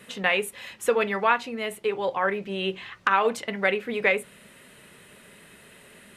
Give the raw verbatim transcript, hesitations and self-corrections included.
merchandise. So when you're watching this, it will already be out and ready for you guys.